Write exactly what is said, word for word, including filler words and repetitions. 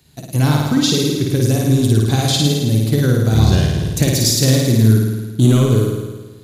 And I appreciate it because that means they're passionate and they care about exactly. Texas Tech, and they're, you know, they're